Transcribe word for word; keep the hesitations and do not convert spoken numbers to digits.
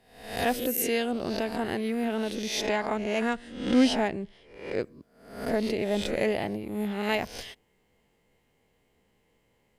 Kräfte zehren und da kann eine junge Herrin natürlich stärker und länger durchhalten. Äh, könnte eventuell eine junge Herrin, naja.